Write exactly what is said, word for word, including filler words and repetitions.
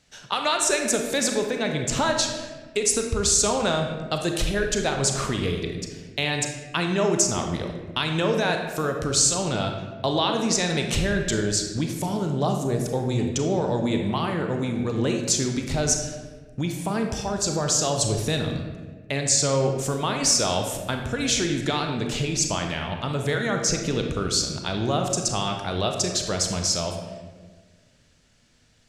I'm not saying it's a physical thing I can touch. It's the persona of the character that was created. And I know it's not real. I know that for a persona, a lot of these anime characters we fall in love with, or we adore, or we admire, or we relate to because we find parts of ourselves within them. And so for myself, I'm pretty sure you've gotten the case by now. I'm a very articulate person. I love to talk. I love to express myself.